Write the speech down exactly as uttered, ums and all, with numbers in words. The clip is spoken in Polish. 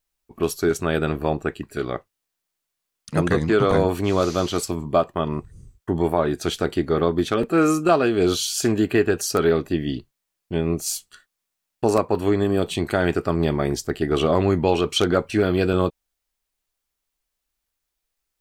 Po prostu jest na jeden wątek i tyle. Tam okay, dopiero okay. w New Adventures of Batman próbowali coś takiego robić, ale to jest dalej, wiesz, syndicated serial T V. Więc poza podwójnymi odcinkami to tam nie ma nic takiego, że o mój Boże, przegapiłem jeden odcinek.